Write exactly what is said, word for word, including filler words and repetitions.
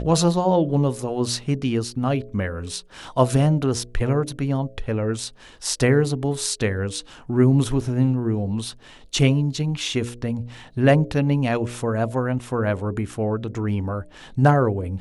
Was it all one of those hideous nightmares of endless pillars beyond pillars, stairs above stairs, rooms within rooms, changing, shifting, lengthening out forever and forever before the dreamer, narrowing,